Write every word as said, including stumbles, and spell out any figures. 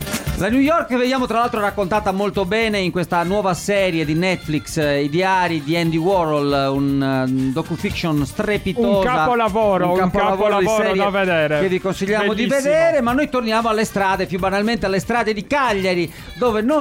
La New York che vediamo tra l'altro raccontata molto bene in questa nuova serie di Netflix, eh, I diari di Andy Warhol, un uh, docufiction strepitosa, un capolavoro, un capolavoro, un capolavoro da vedere, che vi consigliamo Bellissimo. di vedere. Ma noi torniamo alle strade, più banalmente alle strade di Cagliari, dove non